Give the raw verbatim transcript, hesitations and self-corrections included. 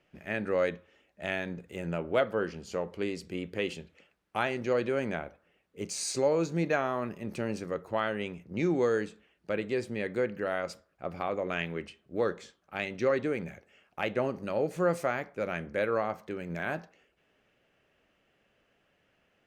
Android and in the web version, so please be patient. I enjoy doing that. It slows me down in terms of acquiring new words, but it gives me a good grasp of how the language works. I enjoy doing that. I don't know for a fact that I'm better off doing that